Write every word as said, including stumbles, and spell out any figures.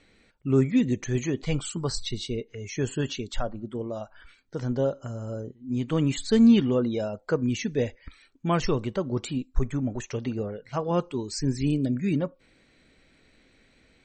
鲁豫的追剧听苏巴斯切切呃学说切差的一个多了，这他的呃你多你生意罗里啊，跟你去呗，马上给他过去，不就忙过去找这个，他话都甚至那么远呢。